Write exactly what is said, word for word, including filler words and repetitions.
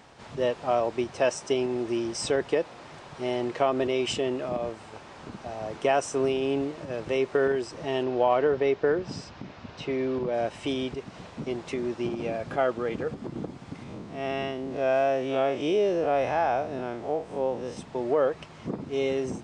that I'll be testing the circuit and combination of uh, gasoline uh, vapors and water vapors to uh, feed into the uh, carburetor. And uh, the idea that I have, and I'm hopeful this will work, is